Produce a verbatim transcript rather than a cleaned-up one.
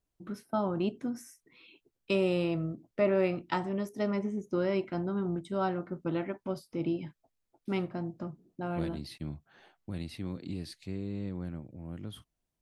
Pues favoritos. Em, pero en- hace unos tres meses estuve dedicándome mucho a lo que fue la repostería. Me encantó, la verdad. Buenísimo, buenísimo. Y es que, bueno, uno de los